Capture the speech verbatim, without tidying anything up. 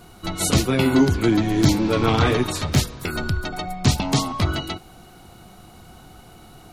Something moved me in the night.